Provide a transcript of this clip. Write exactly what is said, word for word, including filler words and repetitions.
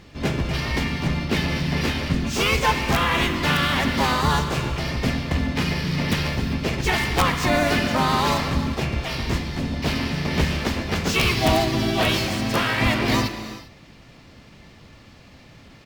She's a Friday night walk. Just watch her crawl. She won't waste time.